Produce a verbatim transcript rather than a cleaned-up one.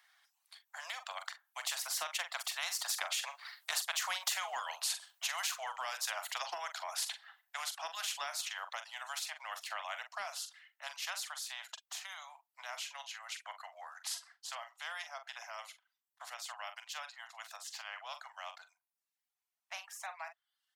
Her new book, which is the subject of today's discussion, is Between Two Worlds, Jewish War Brides After the Holocaust. It was published last year by the University of North Carolina Press and just received two National Jewish Book Awards. So I'm very happy to have Professor Robin Judd here with us today. Welcome, Robin. Thanks so much.